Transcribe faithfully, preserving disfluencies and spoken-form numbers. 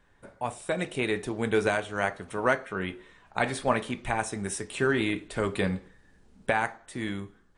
authenticated to Windows Azure Active Directory, I just want to keep passing the security token back to